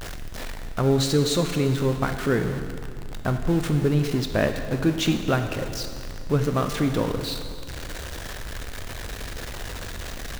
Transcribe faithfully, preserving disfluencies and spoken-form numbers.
I will steal softly into a back room and pull from beneath his bed a good cheap blanket, worth about three dollars.